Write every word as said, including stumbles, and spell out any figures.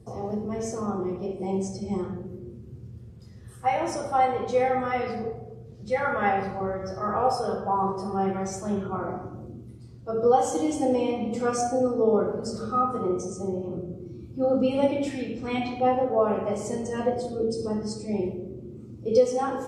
And with my song, I give thanks to him. I also find that Jeremiah's, Jeremiah's words are also a balm to my wrestling heart. But blessed is the man who trusts in the Lord, whose confidence is in him. He will be like a tree planted by the water that sends out its roots by the stream. It does not